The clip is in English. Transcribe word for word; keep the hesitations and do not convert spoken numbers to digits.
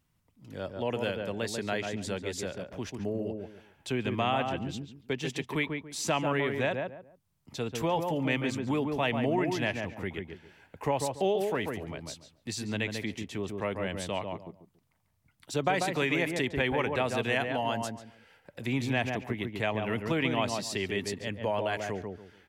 Uh, a lot of the, the lesser nations, I guess, are pushed more to the margins. But just a quick summary of that. So the twelve full members will play more international cricket across all three formats. This is in the next Future Tours program cycle. So basically, the F T P, what it does, it outlines the international cricket calendar, including I C C events and bilateral